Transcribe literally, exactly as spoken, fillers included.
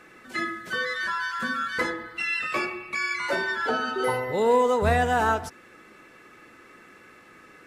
Oh, the weather outside.